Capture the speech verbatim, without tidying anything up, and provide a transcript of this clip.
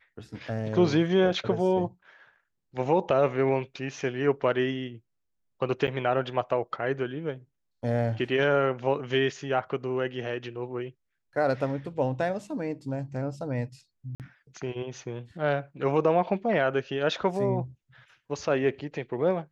É, Inclusive, acho que eu vou, vou voltar a ver o One Piece ali. Eu parei quando terminaram de matar o Kaido ali, velho. É, Queria vo- ver esse arco do Egghead novo aí. cara, tá muito bom. Tá em lançamento, né? Tá em lançamento. Sim, sim. É, eu vou dar uma acompanhada aqui. Acho que eu vou, Sim. vou sair aqui, tem problema?